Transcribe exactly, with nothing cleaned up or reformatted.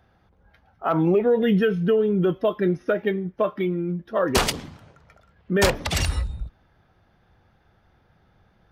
I'm literally just doing the fucking second fucking target. Miss.